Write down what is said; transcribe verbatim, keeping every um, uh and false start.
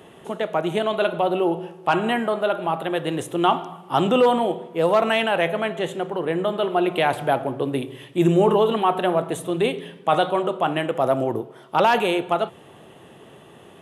తీసుకుంటే పదిహేను వందలకు బదులు పన్నెండు వందలకు మాత్రమే దీన్ని ఇస్తున్నాం. అందులోనూ ఎవరినైనా రికమెండ్ చేసినప్పుడు రెండు వందలు మళ్ళీ క్యాష్ బ్యాక్ ఉంటుంది. ఇది మూడు రోజులు మాత్రమే వర్తిస్తుంది, పదకొండు పన్నెండు పదమూడు. అలాగే పద